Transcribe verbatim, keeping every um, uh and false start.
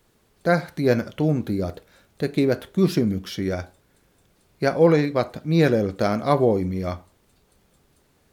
Tähtien tuntijat tekivät kysymyksiä ja olivat mieleltään avoimia.